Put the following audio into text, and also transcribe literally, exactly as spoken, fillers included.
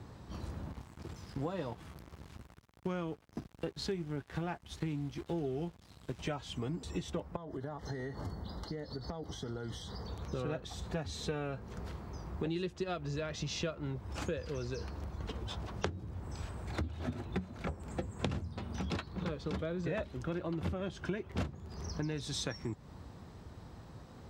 Well, well, it's either a collapsed hinge or adjustment. It's not bolted up here. Yeah, the bolts are loose. All so right. that's that's. Uh, when you lift it up, does it actually shut and fit, or is it? No, it's not bad, is it? Yeah, we've got it on the first click, and there's the second.